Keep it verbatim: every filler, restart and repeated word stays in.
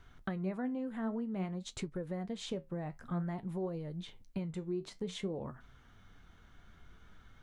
I never knew how we managed to prevent a shipwreck on that voyage and to reach the shore.